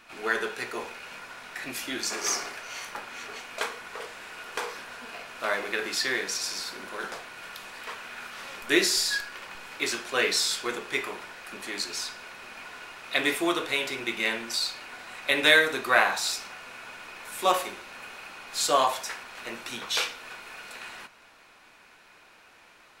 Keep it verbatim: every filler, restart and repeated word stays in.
where the pickle confuses. Okay. Alright, we gotta be serious, this is important. This is a place where the pickle confuses. And before the painting begins, and there the grass, fluffy, soft, and peach.